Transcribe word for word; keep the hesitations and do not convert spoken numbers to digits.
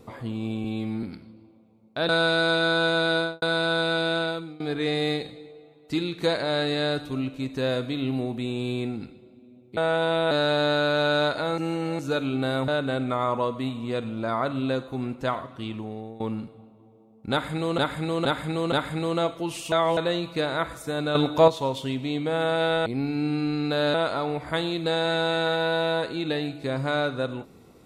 الأمر تلك آيات الكتاب المبين أنزلنا قرآنا عربيا لعلكم تعقلون نحن نحن نحن نحن نقص عليك أحسن القصص بما إنا أوحينا إليك هذا